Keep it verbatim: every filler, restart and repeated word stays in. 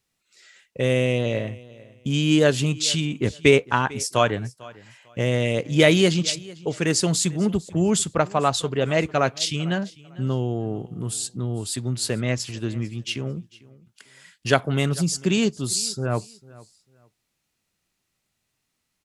É, e a gente... É P A História, né? É, e aí a gente ofereceu um segundo curso para falar sobre América Latina no, no, no segundo semestre de dois mil e vinte e um, já com menos inscritos.